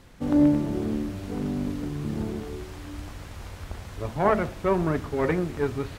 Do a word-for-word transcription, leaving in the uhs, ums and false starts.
The heart of film recording is the